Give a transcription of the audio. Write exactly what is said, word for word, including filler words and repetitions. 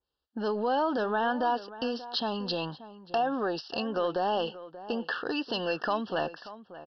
The world around us is changing every single day, increasingly complex.